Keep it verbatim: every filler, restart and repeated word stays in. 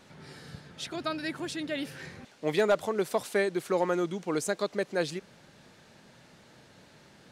Je suis contente de décrocher une qualif. On vient d'apprendre le forfait de Florent Manodou pour le cinquante mètres nage libre.